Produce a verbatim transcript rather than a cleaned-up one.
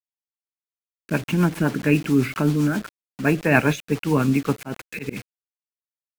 Pertsonatzat gaitu euskaldunak, baita errespetu handikotzat ere.